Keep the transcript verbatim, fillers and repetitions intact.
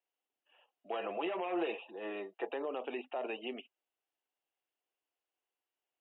Bueno, muy amable. Eh, que tenga una feliz tarde, Jimmy.